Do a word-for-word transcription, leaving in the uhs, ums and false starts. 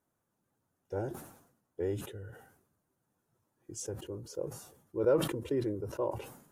That baker, he said to himself, without completing the thought.